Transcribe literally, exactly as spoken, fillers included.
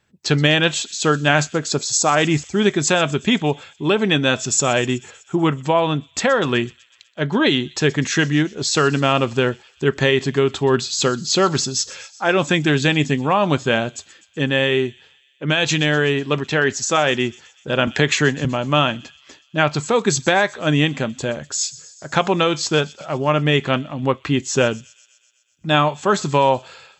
to manage certain aspects of society through the consent of the people living in that society who would voluntarily agree to contribute a certain amount of their, their pay to go towards certain services. I don't think there's anything wrong with that in a imaginary libertarian society that I'm picturing in my mind. Now, to focus back on the income tax, a couple notes that I want to make on, on what Pete said. Now, first of all,